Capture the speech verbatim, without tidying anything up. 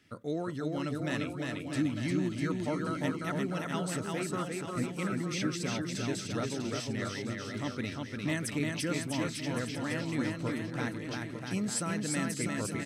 or you're one of many, many, do you, your partner, and everyone else a favor and introduce yourself to this revolutionary company. Manscaped just launched their brand new Perfect Package. Inside the Manscaped Perfect